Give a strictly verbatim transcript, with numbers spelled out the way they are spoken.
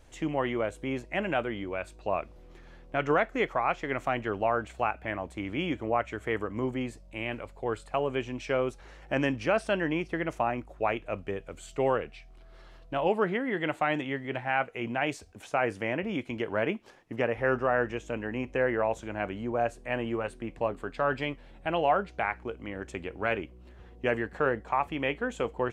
two more U S Bs, and another U S plug. Now directly across, you're going to find your large flat panel T V. You can watch your favorite movies and of course television shows. And then just underneath, you're going to find quite a bit of storage. Now over here, you're going to find that you're going to have a nice size vanity you can get ready. You've got a hairdryer just underneath there. You're also going to have a U S and a U S B plug for charging and a large backlit mirror to get ready. You have your Keurig coffee maker, so of course